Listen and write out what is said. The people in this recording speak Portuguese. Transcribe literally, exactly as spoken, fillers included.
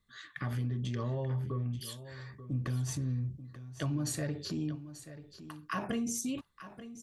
a venda de órgãos. Então, assim, é uma série que, a princípio,